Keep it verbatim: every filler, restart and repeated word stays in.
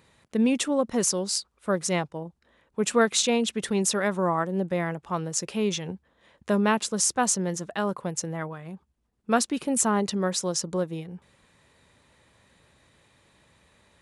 The mutual epistles, for example, which were exchanged between Sir Everard and the Baron upon this occasion, though matchless specimens of eloquence in their way, must be consigned to merciless oblivion.